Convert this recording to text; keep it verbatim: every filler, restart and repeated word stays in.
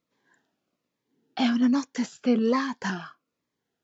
È una notte stellata.